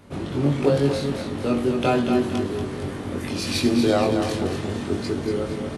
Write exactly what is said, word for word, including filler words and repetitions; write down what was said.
Tú no puedes dar detalles, adquisición de armas, etcétera.